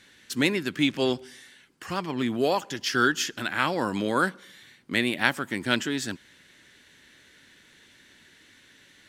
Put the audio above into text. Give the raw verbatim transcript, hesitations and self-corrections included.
Many of the people probably walk to church an hour or more, many African countries, and